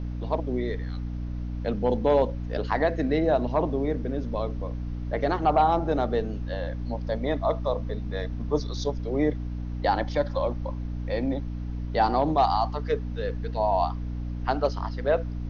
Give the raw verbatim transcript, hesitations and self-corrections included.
الهاردوير، يعني البوردات، الحاجات اللي هي الهاردوير بنسبه اكبر. لكن احنا بقى عندنا بال مهتمين اكتر بالجزء السوفت وير يعني بشكل اكبر، فاهمني؟ يعني هم اعتقد بتوع هندسه حاسبات